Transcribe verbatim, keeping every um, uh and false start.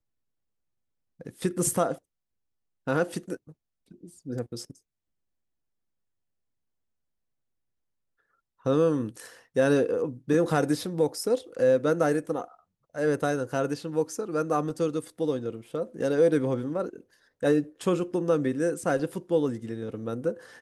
E, Fitness ta Aha, fitness, fitness mi yapıyorsunuz? Hmm. Yani e, benim kardeşim boksör. E, ben de ayrıca evet, aynen, kardeşim boksör. Ben de amatörde futbol oynuyorum şu an. Yani öyle bir hobim var. Yani çocukluğumdan beri sadece futbolla ilgileniyorum ben de.